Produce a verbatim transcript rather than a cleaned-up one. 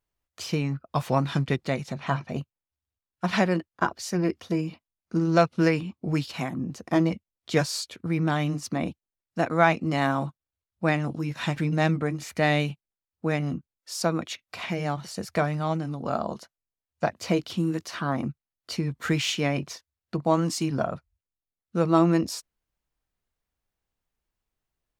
two of one hundred Days of Happy. I've had an absolutely lovely weekend, and it just reminds me that right now, when we've had Remembrance Day, when so much chaos is going on in the world, that taking the time to appreciate the ones you love, the moments